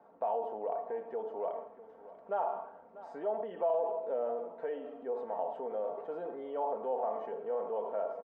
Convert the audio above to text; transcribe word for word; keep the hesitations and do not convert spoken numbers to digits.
包出来，可以丢出来。那使用闭包呃可以有什么好处呢？就是你有很多function，有很多 class，